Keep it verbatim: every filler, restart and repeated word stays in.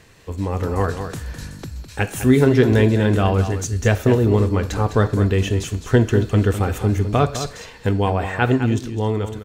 of modern art. At three hundred ninety-nine dollars, it's definitely one of my top recommendations from printers under five hundred bucks, and while I haven't used it long enough to